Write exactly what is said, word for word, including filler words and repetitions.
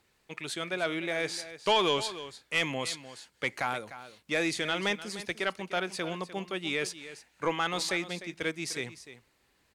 La conclusión de la Biblia es todos hemos pecado. Y adicionalmente, si usted quiere apuntar el segundo punto allí, es Romanos seis veintitrés dice,